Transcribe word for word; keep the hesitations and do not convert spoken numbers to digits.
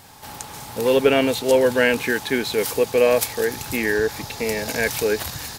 A little bit on this lower branch here too, so clip it off right here if you can. Actually,